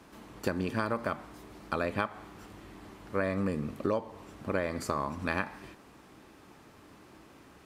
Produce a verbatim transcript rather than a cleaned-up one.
จะมีค่าเท่ากับอะไรครับแรงหนึ่งลบแรงสองนะฮะ